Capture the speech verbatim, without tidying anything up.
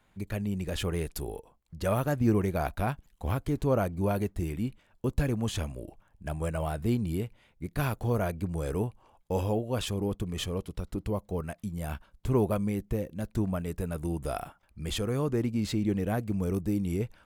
kanini gacoretwo. Nja wa gathiũrũrĩ gaka kohakĩtwo rangi wa gĩtĩri ũtarĩ mũcamu, na mwena wa thĩinĩ gĩkahakwo rangi mwerũ, oho gũgacorwo tũmĩcoro tũtatũ twa kona inya tũrũgamĩte na tumanĩte na thutha. Mĩcoro yothe ĩrigicĩirio nĩ rangi mwerũ thĩinĩ